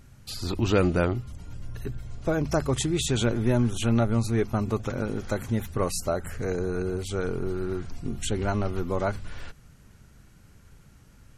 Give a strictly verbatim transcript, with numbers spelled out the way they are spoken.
z urzędem? Powiem tak, oczywiście, że wiem, że nawiązuje pan do te, tak nie wprost, tak, że przegrana w wyborach.